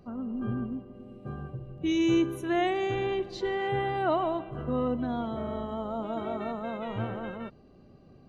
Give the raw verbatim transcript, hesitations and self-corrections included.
i cveće oko nas.